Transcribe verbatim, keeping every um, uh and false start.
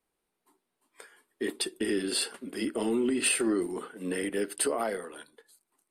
It is the only shrew native to Ireland.